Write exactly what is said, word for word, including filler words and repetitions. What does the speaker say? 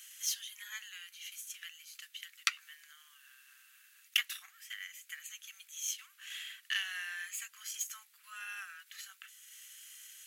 Session générale du Festival Les Utopiales depuis maintenant euh, quatre ans, c'était la cinquième édition. Euh, ça consiste en quoi? euh, Tout simplement